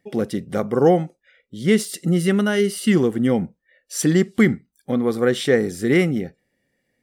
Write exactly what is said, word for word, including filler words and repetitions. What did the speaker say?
платить добром. Есть неземная сила в нем. Слепым он возвращает зрение,